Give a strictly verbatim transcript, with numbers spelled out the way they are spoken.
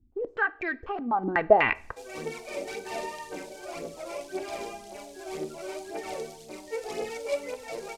You tucked your tail on my back.